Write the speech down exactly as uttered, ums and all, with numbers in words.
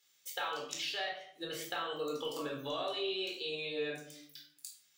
stalno piše, da me stalno toliko me voli i